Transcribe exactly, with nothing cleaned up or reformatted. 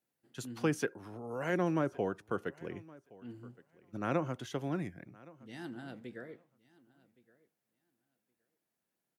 Just Mhm. place it right on my porch perfectly. Mhm. Then I don't have to shovel anything. Yeah, no, that'd be great.